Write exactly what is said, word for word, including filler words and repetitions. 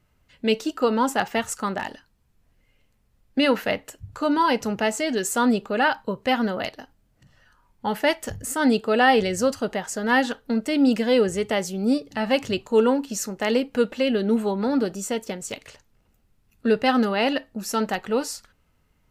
mais qui commence à faire scandale. Mais au fait, comment est-on passé de Saint Nicolas au Père Noël? En fait, Saint Nicolas et les autres personnages ont émigré aux États-Unis avec les colons qui sont allés peupler le Nouveau Monde au dix-septième siècle. Le Père Noël, ou Santa Claus,